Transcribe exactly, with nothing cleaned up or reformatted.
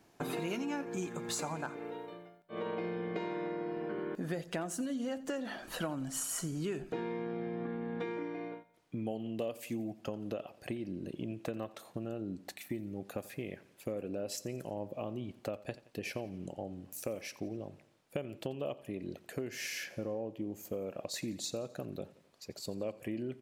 Föreningar i Uppsala. Veckans nyheter från S I U. Måndag fjortonde april, internationellt kvinnokafé. Föreläsning av Anita Pettersson om förskolan. femtonde april, kurs radio för asylsökande. sextonde april,